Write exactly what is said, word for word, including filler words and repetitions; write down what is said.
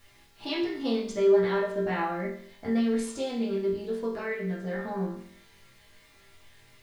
Hand in hand they went out of the bower, and they were standing in the beautiful garden of their home.